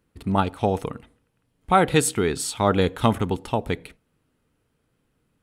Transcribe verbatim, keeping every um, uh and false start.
Mike Hawthorne. Pirate history is hardly a comfortable topic.